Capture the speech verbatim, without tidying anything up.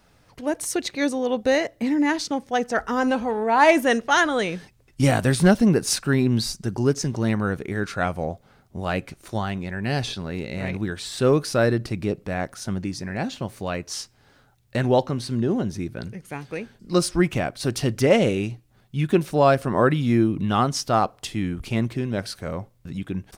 Let's switch gears a little bit. International flights are on the horizon, finally. Yeah, there's nothing that screams the glitz and glamour of air travel like flying internationally. And right. we are so excited to get back some of these international flights and welcome some new ones even. Exactly. Let's recap. So today, you can fly from R D U nonstop to Cancun, Mexico. You can